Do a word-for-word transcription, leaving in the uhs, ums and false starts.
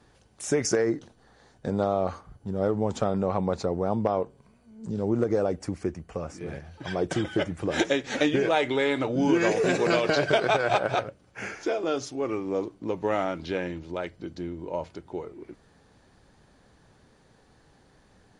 six eight, and, uh, you know, everyone's trying to know how much I weigh. I'm about, you know, we look at like two fifty plus, yeah. man. I'm like two fifty plus. and, and you yeah. like laying the wood on people, don't you? Tell us, what does Le LeBron James like to do off the court?